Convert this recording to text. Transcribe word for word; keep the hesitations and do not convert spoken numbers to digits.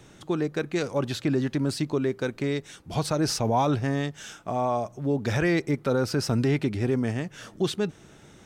को लेकर के और जिसकी लेजिटिमेसी को लेकर के बहुत सारे सवाल हैं, आ, वो गहरे एक तरह से संदेह के घेरे में हैं, उसमें